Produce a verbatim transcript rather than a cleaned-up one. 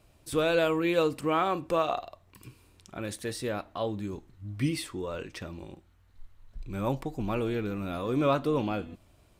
Suena Real Trampa. Anestesia audio visual, chamo. Me va un poco mal hoy el ordenador. Hoy me va todo mal.